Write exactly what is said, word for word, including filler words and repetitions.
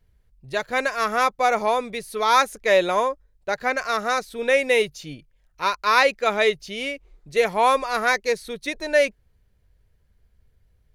जखन अहाँ पर हम विश्वास कयलहुँ तखन अहाँ सुनै नहि छी आ आइ कहै छी जे हम अहाँकेँ सूचित नहि।